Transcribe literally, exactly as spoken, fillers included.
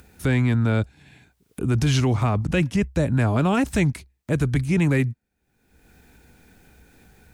thing and the the digital hub. They get that now. And I think at the beginning they